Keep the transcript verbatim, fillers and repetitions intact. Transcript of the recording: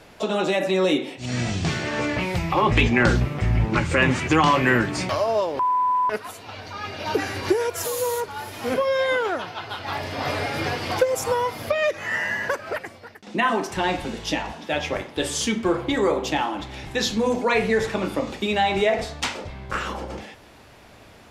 Also known as Anthony Lee. I'm a big nerd. My friends, they're all nerds. Oh, that's, that's not fair. That's not fair. Now it's time for the challenge. That's right, the superhero challenge. This move right here is coming from P ninety X. Ow.